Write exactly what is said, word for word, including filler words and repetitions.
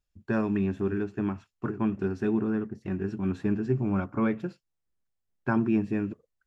te da dominio sobre los demás, porque cuando estás seguro de lo que sientes, cuando sientes y cómo lo aprovechas, también siento